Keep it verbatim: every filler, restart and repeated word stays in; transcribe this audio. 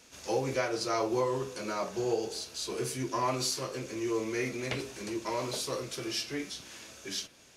All we got is our word and our balls. So if you honest something and you're a made nigga and you honest something to the streets, it's